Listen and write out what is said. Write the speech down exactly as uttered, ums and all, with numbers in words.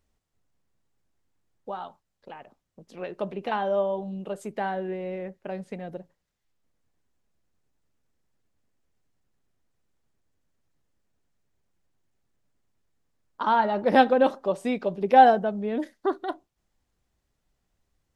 Wow, claro. Re- complicado un recital de Frank Sinatra. Ah, la, la conozco, sí, complicada también.